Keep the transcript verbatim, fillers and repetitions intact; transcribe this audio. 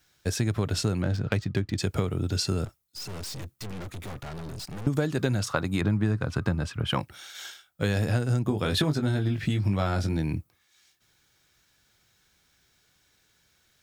Jeg er sikker på, at der sidder en masse rigtig dygtige terapeuter ude, der sidder, sidder og siger, at de vil nok have gjort det anderledes. Men nu valgte jeg den her strategi, og den virker altså i den her situation. Og jeg havde, havde en god relation til den her lille pige. Hun var sådan en...